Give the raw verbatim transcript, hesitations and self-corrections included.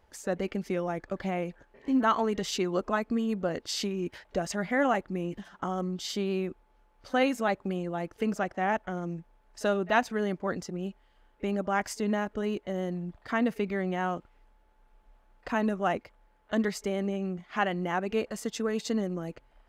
so that they can feel like, okay, not only does she look like me, but she does her hair like me. Um, she plays like me, like things like that. Um, so that's really important to me, being a Black student athlete and kind of figuring out, kind of like understanding how to navigate a situation and like